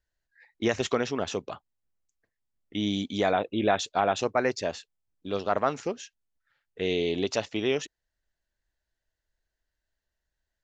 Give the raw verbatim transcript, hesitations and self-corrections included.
y haces con eso una sopa. Y, y, a, la, y las, a la sopa le echas los garbanzos, eh, le echas fideos